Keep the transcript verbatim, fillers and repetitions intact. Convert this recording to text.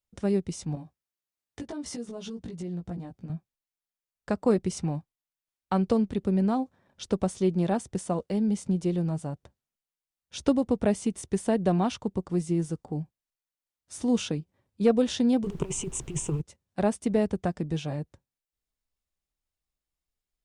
Твое письмо. Ты там все изложил предельно понятно. Какое письмо? Антон припоминал, что последний раз писал Эмме с неделю назад. Чтобы попросить списать домашку по квазиязыку. Слушай, я больше не буду просить списывать, раз тебя это так обижает.